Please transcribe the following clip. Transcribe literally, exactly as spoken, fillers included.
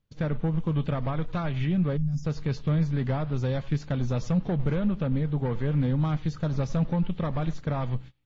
Ministério Público do Trabalho está agindo aí nessas questões ligadas aí à fiscalização, cobrando também do governo aí uma fiscalização contra o trabalho escravo.